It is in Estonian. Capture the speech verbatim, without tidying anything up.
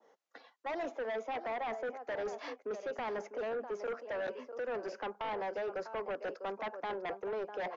Välistada ei saa ka erasektoris, mis iganes kliendi suhte või turunduskampaania käigus kogutud kontaktandmete müüki